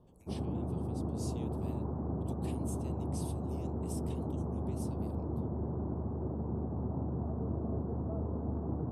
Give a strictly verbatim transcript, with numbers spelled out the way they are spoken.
und schau einfach, was passiert, weil du kannst ja nichts verlieren. Es kann doch nur besser werden.